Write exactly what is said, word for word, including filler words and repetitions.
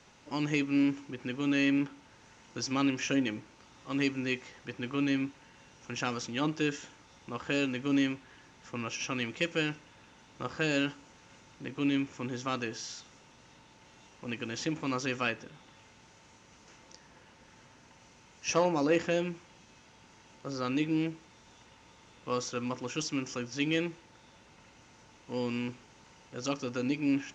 anheben mit Negunim, Bezmanim Shonim, anhebendig mit Negunim von Shabbos und Yontif, nachher Negunim von Rosh Hashanah im Kippur, nachher Negunim von Hisvadis und Negunim Simchon, also weiter. Shalom Aleichem, das ist ein Nigen, was Matla Schussmann vielleicht singen, und er sagt, dass der Nigen